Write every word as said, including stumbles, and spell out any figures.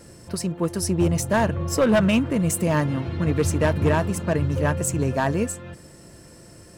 tus impuestos y bienestar solamente en este año. Universidad gratis para inmigrantes ilegales.